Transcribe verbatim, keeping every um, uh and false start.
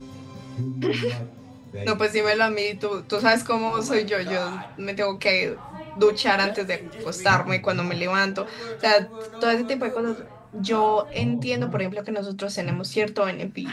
No, pues dímelo a mí, tú, tú sabes cómo soy yo, yo me tengo que duchar antes de acostarme, cuando me levanto, o sea, todo ese tipo de cosas. Yo entiendo, por ejemplo, que nosotros tenemos cierto N P